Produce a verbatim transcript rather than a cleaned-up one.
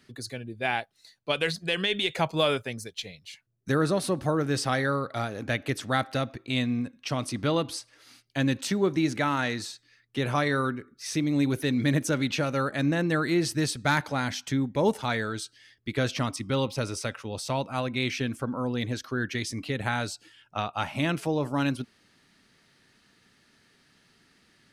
is going to do that. But there's there may be a couple other things that change. There is also part of this hire uh, that gets wrapped up in Chauncey Billups, and the two of these guys get hired seemingly within minutes of each other. And then there is this backlash to both hires because Chauncey Billups has a sexual assault allegation from early in his career. Jason Kidd has uh, a handful of run-ins with